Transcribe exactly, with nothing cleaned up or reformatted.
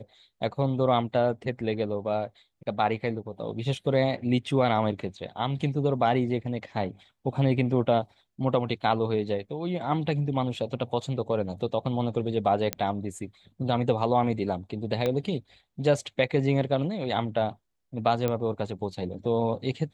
এখন ধরো আমটা থেতলে গেল বা একটা বাড়ি খাইলো কোথাও, বিশেষ করে লিচু আর আমের ক্ষেত্রে আম কিন্তু ধরো বাড়ি যেখানে খাই ওখানে কিন্তু ওটা মোটামুটি কালো হয়ে যায়। তো ওই আমটা কিন্তু মানুষ এতটা পছন্দ করে না, তো তখন মনে করবে যে বাজে একটা আম দিছি। কিন্তু আমি তো ভালো আমই দিলাম, কিন্তু দেখা গেলো কি জাস্ট প্যাকেজিং এর কারণে ওই আমটা বাজেভাবে ওর কাছে পৌঁছাইলো। তো